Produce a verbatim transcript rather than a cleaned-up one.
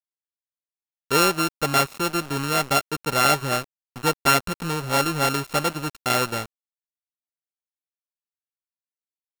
ਇਹ ਵੀ ਤਮਾਸ਼ੇ ਦੀ ਦੁਨੀਆ ਦਾ ਇੱਕ ਰਾਜ਼ ਹੈ ਜੋ ਪਾਠਕ ਨੂੰ ਹੌਲੀ ਹੌਲੀ ਸਮਝ ਵਿੱਚ ਆਏਗਾ।